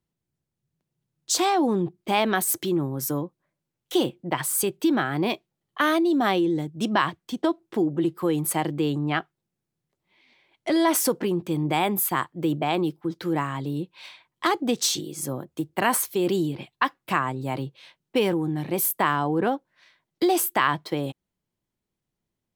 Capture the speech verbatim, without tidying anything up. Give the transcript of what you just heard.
C'è un tema spinoso che da settimane anima il dibattito pubblico in Sardegna. La Soprintendenza dei Beni Culturali ha deciso di trasferire a Cagliari per un restauro le statue